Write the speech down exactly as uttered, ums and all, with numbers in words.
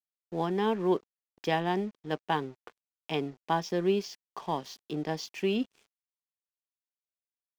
Warna Road Jalan Lapang and Pasir Ris Coast Industry